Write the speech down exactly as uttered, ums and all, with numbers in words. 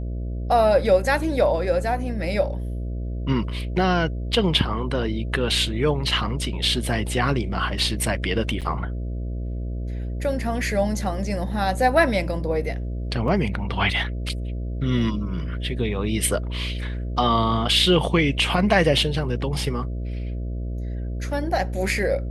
呃，有的家庭有，有的家庭没有。嗯，那正常的一个使用场景是在家里吗？还是在别的地方呢？正常使用场景的话，在外面更多一点。在外面更多一点。嗯，这个有意思。呃，是会穿戴在身上的东西吗？穿戴不是。